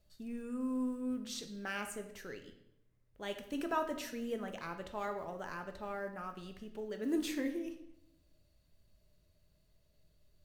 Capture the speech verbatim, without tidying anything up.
huge, massive tree. Like, think about the tree in, like, Avatar, where all the Avatar Na'vi people live in the tree.